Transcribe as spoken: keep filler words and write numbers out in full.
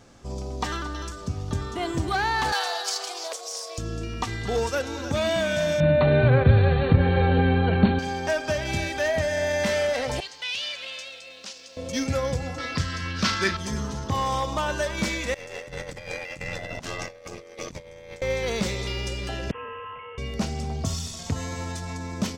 Then words can never see. More than words. And baby, hey baby, you know that you are my lady.